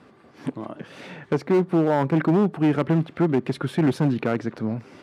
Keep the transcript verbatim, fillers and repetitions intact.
Ouais. Est-ce que, pour en quelques mots, vous pourriez rappeler un petit peu bah, qu'est-ce que c'est le syndicat exactement?